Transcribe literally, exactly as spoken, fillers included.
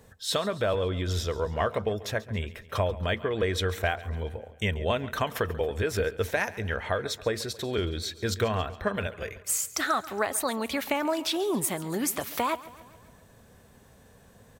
Sonobello uses a remarkable technique called microlaser fat removal. In one comfortable visit, the fat in your hardest places to lose is gone permanently. Stop wrestling with your family genes and lose the fat